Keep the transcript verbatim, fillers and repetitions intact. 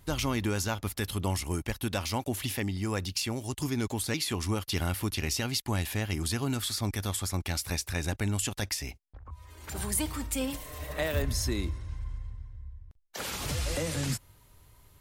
D'argent et de hasard peuvent être dangereux. Perte d'argent, conflits familiaux, addiction. Retrouvez nos conseils sur joueurs tiret info tiret service point f r et au zéro neuf soixante-quatorze soixante-quinze treize treize. Appel non surtaxé. Vous écoutez R M C. R M C.